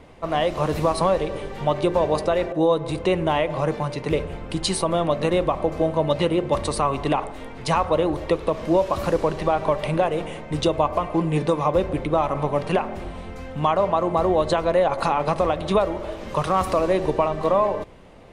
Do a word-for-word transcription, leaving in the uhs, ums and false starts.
नायक घर थिबा समय मद्यप अवस्था पुओ जितेन नायक घरे पहुंची किछि समय मध्य बाप पुओं मध्य बचसा होता जहाँपर उत्त्यक्त पुओ पाखरे पड़ता एक ठेंगारे निज बापा को निर्दय भाव पिटिबा आरंभ करथिला। माड़ मारु मारु अजागारे आघात लगी घटनास्थल में गोपालंकर